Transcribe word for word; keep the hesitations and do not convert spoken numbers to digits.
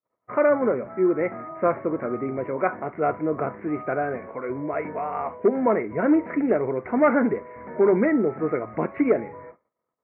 絡むのよということで、早速食べてみましょうか。熱々のがっつりしたラーメン、これうまいわ。ほんまね、やみつきになるほどたまらんで、この麺の太さがバッチリやね。